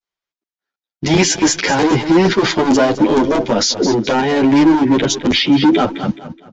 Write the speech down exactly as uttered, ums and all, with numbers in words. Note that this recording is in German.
Dies ist keine Hilfe von Seiten Europas, und daher lehnen wir das entschieden ab.